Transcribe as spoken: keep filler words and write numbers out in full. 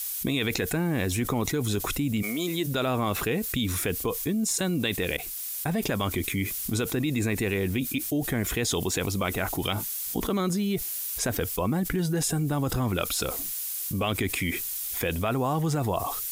Mais avec le temps, à ce compte-là vous a coûté des milliers de dollars en frais, puis vous ne faites pas une scène d'intérêt. Avec la Banque Q, vous obtenez des intérêts élevés et aucun frais sur vos services bancaires courants. Autrement dit, ça fait pas mal plus de scènes dans votre enveloppe, ça. Banque Q, faites valoir vos avoirs.